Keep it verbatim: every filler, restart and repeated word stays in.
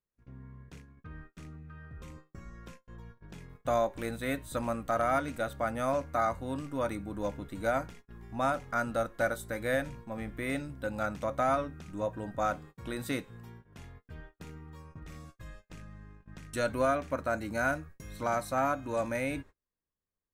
Top clean sheet sementara Liga Spanyol tahun dua ribu dua puluh tiga, Marc-Andre ter Stegen memimpin dengan total dua puluh empat clean sheet. Jadwal pertandingan Selasa dua Mei